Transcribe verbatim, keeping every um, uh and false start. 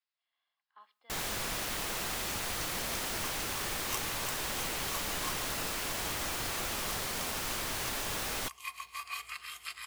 After